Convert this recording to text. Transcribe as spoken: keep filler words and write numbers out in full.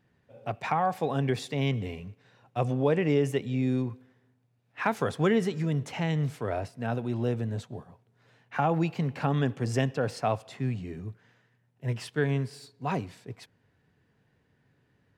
a powerful understanding of what it is that you have for us, what it is that you intend for us now that we live in this world, how we can come and present ourselves to you and experience life.